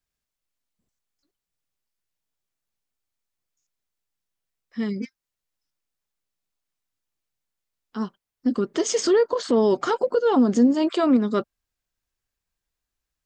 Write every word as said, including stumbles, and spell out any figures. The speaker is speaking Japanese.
はい。あ、なんか私、それこそ、韓国ドラマ全然興味なかっ